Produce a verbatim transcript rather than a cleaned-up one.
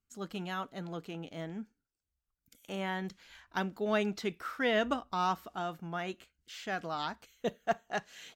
looking out and looking in. And I'm going to crib off of Mike Shedlock.